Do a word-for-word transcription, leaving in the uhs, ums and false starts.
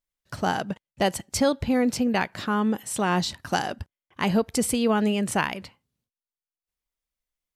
club. That's tiltparenting.com slash club. I hope to see you on the inside.